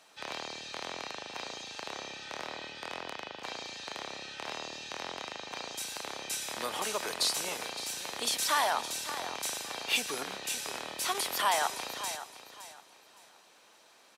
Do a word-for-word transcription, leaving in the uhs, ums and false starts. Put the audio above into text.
넌 허리가 몇이니? 이십사요. 힙은? 삼십사요.